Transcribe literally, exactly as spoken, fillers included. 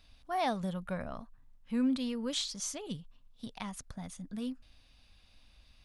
"Well, little girl, whom do you wish to see?" he asked pleasantly.